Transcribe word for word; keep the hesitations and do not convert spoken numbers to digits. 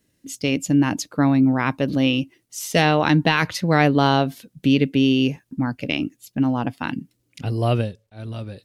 States, and that's growing rapidly. So I'm back to where I love B two B marketing. It's been a lot of fun. I love it. I love it.